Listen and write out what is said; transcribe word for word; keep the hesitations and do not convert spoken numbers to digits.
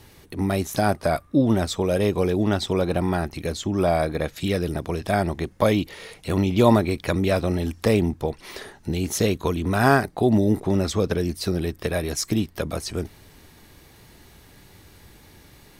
mai stata una sola regola e una sola grammatica sulla grafia del napoletano, che poi è un idioma che è cambiato nel tempo, nei secoli, ma ha comunque una sua tradizione letteraria scritta. Basti